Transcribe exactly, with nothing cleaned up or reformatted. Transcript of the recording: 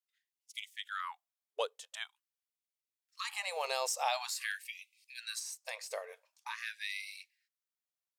He's going to figure out what to do. Like anyone else, I was terrified when this thing started. I have a